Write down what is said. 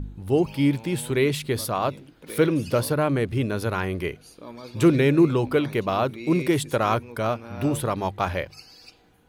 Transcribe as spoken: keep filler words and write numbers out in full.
वो कीर्ति सुरेश के साथ फिल्म दसरा में भी नजर आएंगे, जो नेनू लोकल के बाद उनके इश्तराक का दूसरा मौका है।